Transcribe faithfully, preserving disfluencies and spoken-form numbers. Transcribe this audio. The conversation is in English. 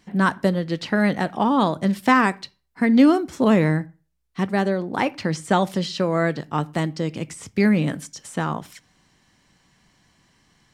not been a deterrent at all. In fact, her new employer had rather liked her self-assured, authentic, experienced self.